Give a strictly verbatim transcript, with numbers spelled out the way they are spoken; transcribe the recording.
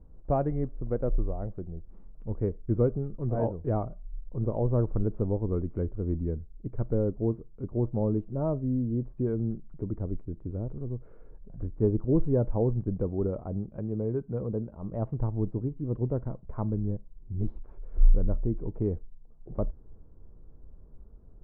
ein paar Dinge gibt es zum Wetter zu sagen, finde ich. Okay, wir sollten unsere, also. ja, unsere Aussage von letzter Woche sollte ich gleich revidieren. Ich habe ja groß, großmaulig, na, wie jetzt hier im, ich glaube, ich habe ich gesagt oder so, der, der große Jahrtausendwinter wurde an, angemeldet, ne? Und dann am ersten Tag, wo so richtig was runterkam, kam bei mir nichts. Und dann dachte ich, okay, was